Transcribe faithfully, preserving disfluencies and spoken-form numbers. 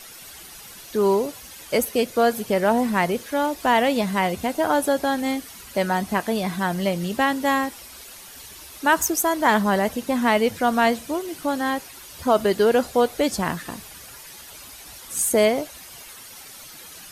دو، اسکیت بازی که راه حریف را برای حرکت آزادانه به منطقه حمله می‌بندد، مخصوصاً در حالتی که حریف را مجبور می‌کند تا به دور خود بچرخد. سه،